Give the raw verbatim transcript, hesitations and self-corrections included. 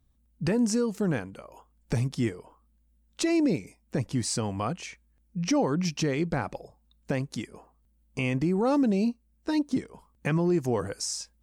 Denzil Fernando, thank you. Jamie, thank you so much. George J. Babel, thank you. Andy Romney, thank you. Emily Voorhis,